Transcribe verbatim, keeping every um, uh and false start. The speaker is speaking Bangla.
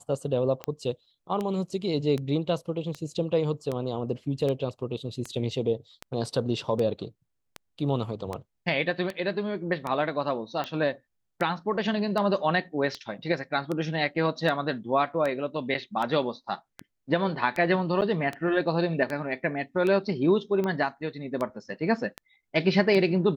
আস্তে আস্তে ডেভেলপ হচ্ছে। আমার মনে হচ্ছে কি এই যে গ্রিন ট্রান্সপোর্টেশন সিস্টেমটাই হচ্ছে মানে আমাদের ফিউচারের ট্রান্সপোর্টেশন সিস্টেম হিসেবে এস্টাবলিশ হবে আর কি। কি মনে হয় তোমার? হ্যাঁ, এটা তুমি এটা তুমি বেশ ভালো একটা কথা বলছো আসলে। ট্রান্সপোর্টেশনে কিন্তু আমাদের অনেক ওয়েস্ট হয়, ঠিক আছে। ট্রান্সপোর্টেশনে একে হচ্ছে আমাদের ধোয়া টোয়া, এগুলো তো বেশ বাজে অবস্থা। যেমন ঢাকায় যেমন ধরো যে মেট্রো রেলের কথা তুমি দেখো, এখন একটা মেট্রো রেলে হচ্ছে হিউজ পরিমাণ যাত্রী হচ্ছে নিতে পারতেছে, ঠিক আছে। একই সাথে এটা কিন্তু